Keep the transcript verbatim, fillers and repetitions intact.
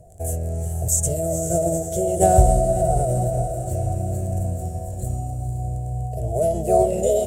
I'm still looking up, and when you're